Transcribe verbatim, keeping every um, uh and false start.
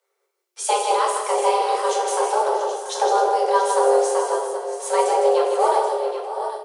Всякий раз, когда я прихожу к Сатуру, чтобы он поиграл со мной в Сатуру, сводя меня в город,